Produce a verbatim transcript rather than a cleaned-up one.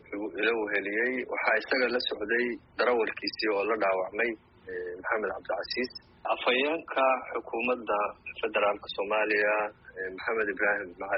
ila weheliyay waxa isaga la socday darawalkiisii oo la dhaawacmay Maxamed Cabdicasiis afayeenka xukuumadda federaalka Soomaaliya Maxamed Ibrahim